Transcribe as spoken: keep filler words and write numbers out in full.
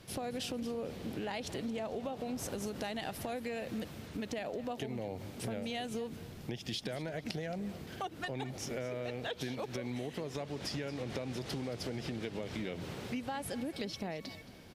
Folge schon so leicht in die Eroberungs-, also deine Erfolge mit, mit der Eroberung genau, von ja. mir so. Nicht die Sterne erklären und, und äh, den, den Motor sabotieren und dann so tun, als wenn ich ihn repariere. Wie war es in Wirklichkeit?